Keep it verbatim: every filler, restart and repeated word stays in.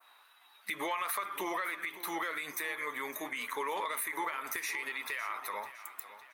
Di buona fattura le pitture all'interno di un cubicolo raffigurante scene di teatro.